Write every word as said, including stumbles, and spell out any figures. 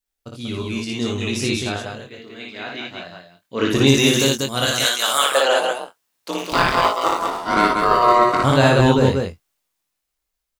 कि योगी जी ने उंगली से इशारा करके तुम्हें क्या दिखाया और इतनी देर तक तुम्हारा ध्यान यहाँ अटक रहा, तुम कहाँ गायब हो गए?